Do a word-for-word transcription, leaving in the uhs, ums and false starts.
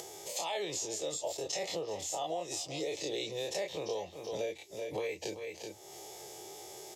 firing systems of the Technodrome. Someone is reactivating the Technodrome. Like, like, wait, wait.